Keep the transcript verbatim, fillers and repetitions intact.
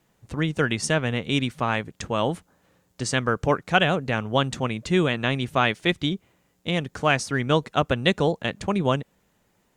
three thirty-seven at eighty-five twelve. December pork cutout down one twenty-two at ninety-five fifty. And Class three milk up a nickel at twenty-one.